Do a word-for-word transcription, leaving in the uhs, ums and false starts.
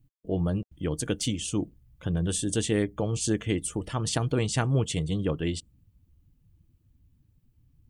我们有这个技术，可能就是这些公司可以出他们相对应下目前已经有的一些